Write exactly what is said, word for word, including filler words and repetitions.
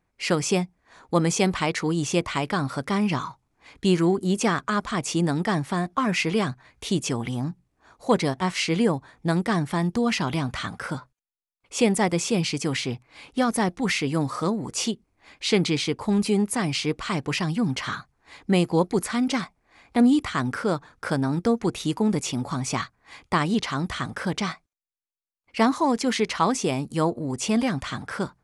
首先，我们先排除一些抬杠和干扰，比如一架阿帕奇能干翻二十辆 T 九十，或者 F 十六能干翻多少辆坦克。现在的现实就是要在不使用核武器，甚至是空军暂时派不上用场，美国不参战，M 一坦克可能都不提供的情况下，打一场坦克战。然后就是朝鲜有五千辆坦克，